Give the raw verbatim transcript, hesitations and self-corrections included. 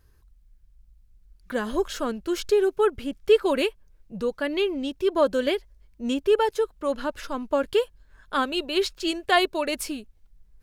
গ্রাহক সন্তুষ্টির ওপর ভিত্তি করে দোকানের নীতি বদলের নেতিবাচক প্রভাব সম্পর্কে আমি বেশ চিন্তায় পড়েছি।